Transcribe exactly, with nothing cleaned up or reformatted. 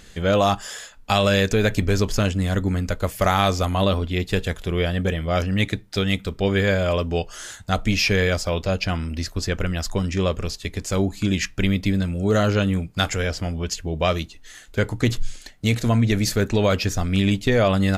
veľa, ale to je taký bezobsažný argument, taká fráza malého dieťaťa, ktorú ja neberiem vážne. Mne keď to niekto povie alebo napíše, ja sa otáčam, diskusia pre mňa skončila, proste keď sa uchýliš k primitívnemu urážaniu, na čo ja sa mám vôbec s tebou baviť. To je ako keď niekto vám ide vysvetľovať, že sa mýlite, ale